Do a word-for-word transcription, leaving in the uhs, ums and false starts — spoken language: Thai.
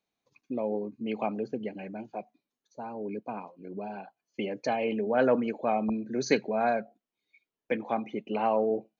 เรามีความรู้สึกยังไงบ้างครับเศร้าหรือเปล่าหรือว่าเสียใจหรือว่าเรามีความรู้สึกว่าเป็นความผิดเรา